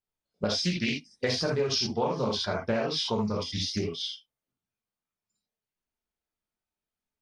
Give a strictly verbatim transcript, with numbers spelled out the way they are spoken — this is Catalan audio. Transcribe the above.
L'estípit és també el suport dels carpels com dels pistils.